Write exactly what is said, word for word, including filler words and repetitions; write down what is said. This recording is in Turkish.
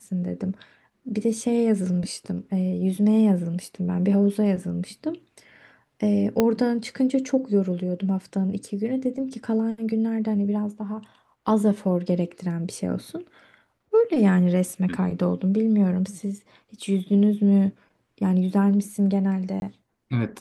dedim. Bir de şeye yazılmıştım. E, yüzmeye yazılmıştım ben. Bir havuza yazılmıştım. E, oradan çıkınca çok yoruluyordum haftanın iki günü. Dedim ki kalan günlerde hani biraz daha az efor gerektiren bir şey olsun. Öyle yani resme kaydoldum. Bilmiyorum siz hiç yüzdünüz mü? Yani yüzer misin genelde? Evet,